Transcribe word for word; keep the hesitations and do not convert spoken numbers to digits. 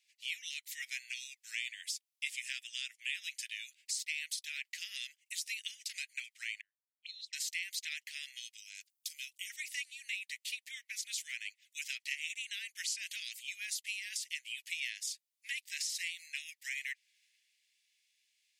You look for the no-brainers. If you have a lot of mailing to do, Stamps dot com is the ultimate no-brainer. Use the Stamps dot com mobile app to mail everything you need to keep your business running with up to eighty-nine percent off U S P S and U P S. Make the same no-brainer.